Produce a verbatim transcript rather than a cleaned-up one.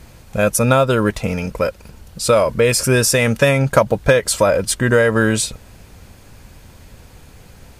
That's another retaining clip. So basically the same thing, couple picks, flathead screwdrivers.